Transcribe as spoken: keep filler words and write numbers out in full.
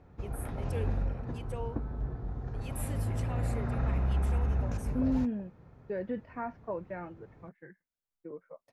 一次，就一周一次去超市就买一周的东西回来。嗯，对，就 Tesco 这样子超市，比如说。